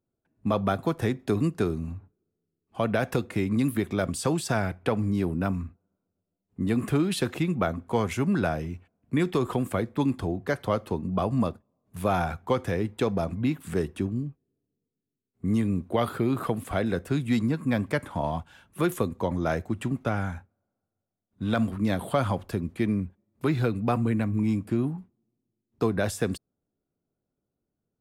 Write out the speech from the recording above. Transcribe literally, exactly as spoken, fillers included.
mà bạn có thể tưởng tượng. Họ đã thực hiện những việc làm xấu xa trong nhiều năm. Những thứ sẽ khiến bạn co rúm lại nếu tôi không phải tuân thủ các thỏa thuận bảo mật và có thể cho bạn biết về chúng. Nhưng quá khứ không phải là thứ duy nhất ngăn cách họ với phần còn lại của chúng ta. Là một nhà khoa học thần kinh với hơn ba mươi năm nghiên cứu, tôi đã xem